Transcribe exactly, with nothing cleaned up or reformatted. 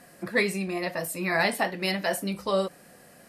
Crazy manifesting here. I just had to manifest new clothes.